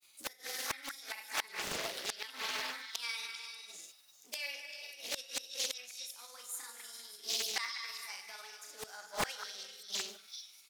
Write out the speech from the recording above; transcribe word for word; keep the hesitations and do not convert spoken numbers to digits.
there's just always so many factors that go into avoiding